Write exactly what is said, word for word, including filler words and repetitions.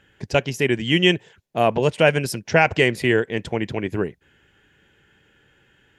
Kentucky State of the Union. Uh, but let's dive into some trap games here in twenty twenty-three.